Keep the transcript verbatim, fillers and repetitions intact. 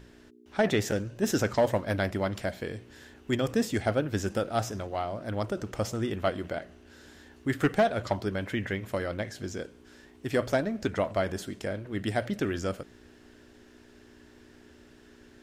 Hi Jason, this is a call from N ninety-one Cafe. We noticed you haven't visited us in a while and wanted to personally invite you back. We've prepared a complimentary drink for your next visit. If you're planning to drop by this weekend, we'd be happy to reserve a